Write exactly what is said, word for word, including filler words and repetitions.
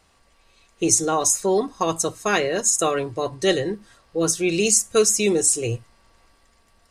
His last film, "Heart of Fire", starring Bob Dylan, was released posthumously.